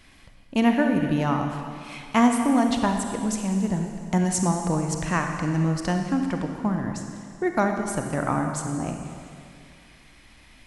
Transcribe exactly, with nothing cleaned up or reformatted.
in a hurry to be off. As the lunch basket was handed up and the small boys packed in the most uncomfortable corners, regardless of their arms and legs,